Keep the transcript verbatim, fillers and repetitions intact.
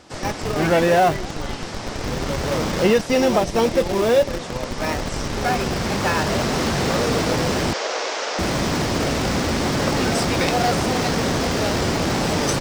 En realidad, ellos tienen bastante poder.